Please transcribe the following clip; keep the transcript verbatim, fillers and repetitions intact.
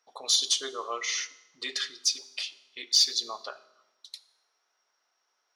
constitués de roches détritiques et sédimentaires.